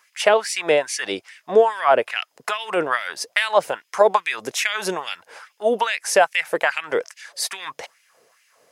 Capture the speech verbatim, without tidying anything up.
Chelsea, Man City, Moore Ryder Cup, Golden Rose, Elephant, Probabeel, The Chosen One, All Blacks, South Africa hundredth, Storm